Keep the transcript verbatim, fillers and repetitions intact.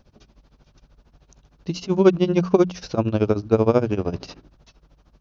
Ты сегодня не хочешь со мной разговаривать?